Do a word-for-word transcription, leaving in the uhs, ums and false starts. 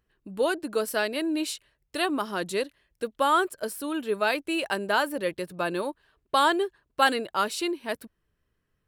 بودھ گۄسانین نِش ترٛےٚ مہاجر تہٕ پانٛژ اصوٗل رٮ۪وٲیتی اندازٕ رٔٹتھ بنٛیوٚو پانہٕ پنٕنۍ آشِنۍ ہٮ۪تھ۔